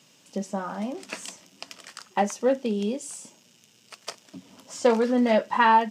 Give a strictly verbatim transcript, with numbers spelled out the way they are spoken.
designs. As for these, so were the notepads